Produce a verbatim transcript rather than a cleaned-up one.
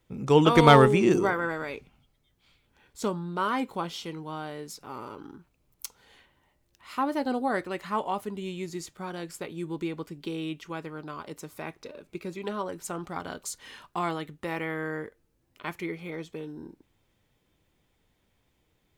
Go look oh, at my review. Right, right, right, right. So my question was, um, how is that going to work? Like, how often do you use these products that you will be able to gauge whether or not it's effective? Because you know how like some products are like better after your hair has been